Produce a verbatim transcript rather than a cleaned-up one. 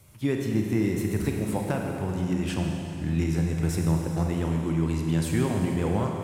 Qui a-t-il été? C'était très confortable pour Didier Deschamps les années précédentes, en ayant Hugo Lloris bien sûr, en numéro un,